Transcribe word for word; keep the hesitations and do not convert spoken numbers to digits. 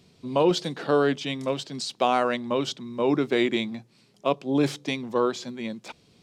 most encouraging, most inspiring, most motivating, uplifting verse in the entire